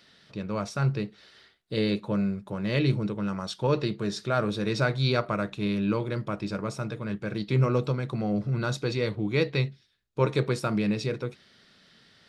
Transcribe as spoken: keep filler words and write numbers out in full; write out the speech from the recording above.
Entiendo bastante eh, con, con él y junto con la mascota y pues claro, ser esa guía para que él logre empatizar bastante con el perrito y no lo tome como una especie de juguete, porque pues también es cierto